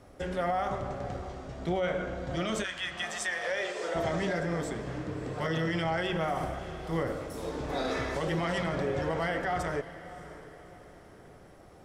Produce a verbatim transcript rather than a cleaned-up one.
Tú, yo no sé qué, qué dice ellos, la familia, yo no sé. Porque yo vine ahí, va, tú ves. Porque imagínate, yo voy a ir a casa.